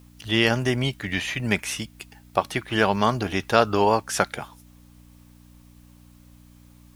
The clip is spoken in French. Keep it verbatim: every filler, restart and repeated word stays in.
Il est endémique du Sud-Mexique, particulièrement de l'État d'Oaxaca.